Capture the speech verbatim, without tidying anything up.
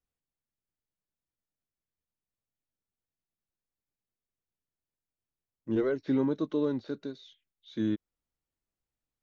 Y a ver, si lo meto todo en setes, si